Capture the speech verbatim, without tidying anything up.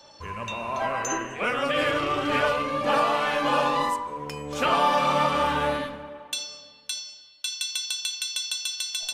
In a mine where a million diamonds shine.